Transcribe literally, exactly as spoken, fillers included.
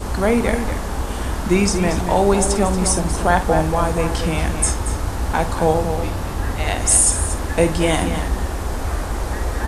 greater. These men always tell me some crap on why they can't. I call B S again.